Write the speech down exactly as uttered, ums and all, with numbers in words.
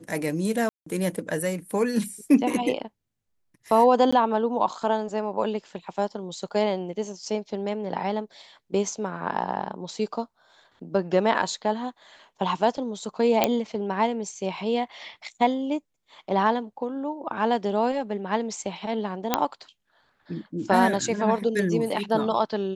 تبقى جميلة والدنيا تبقى زي الفل. دي حقيقة. فهو ده اللي عملوه مؤخرا زي ما بقولك في الحفلات الموسيقية، لأن تسعة وتسعين في المية من العالم بيسمع آه، موسيقى بجميع أشكالها. فالحفلات الموسيقية اللي في المعالم السياحية خلت العالم كله على دراية بالمعالم السياحية اللي عندنا أكتر. أنا فأنا شايفة أنا برضو بحب إن دي من إحدى الموسيقى. النقط